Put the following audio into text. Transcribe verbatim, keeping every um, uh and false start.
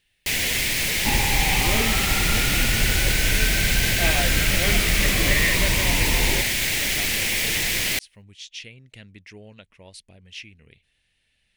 From which chain can be drawn across by machinery.